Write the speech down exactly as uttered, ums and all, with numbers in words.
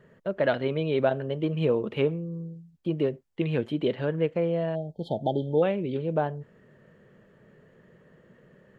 Ở cái đó thì mình nghĩ bạn nên tìm hiểu thêm, tìm hiểu, tìm hiểu chi tiết hơn về cái ờ, cái shop bạn định mua ấy. Ví dụ như bạn